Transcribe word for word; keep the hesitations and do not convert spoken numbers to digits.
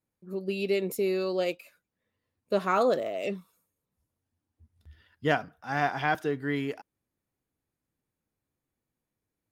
lead into like the holiday. Yeah, I have to agree.